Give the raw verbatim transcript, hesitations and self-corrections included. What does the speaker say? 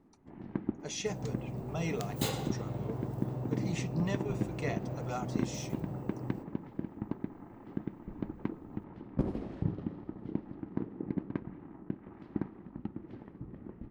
A shepherd may like to travel, but he should never forget about his sheep.